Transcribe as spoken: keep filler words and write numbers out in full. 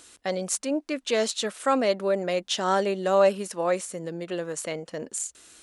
An instinctive gesture from Edwin made Charlie lower his voice in the middle of a sentence.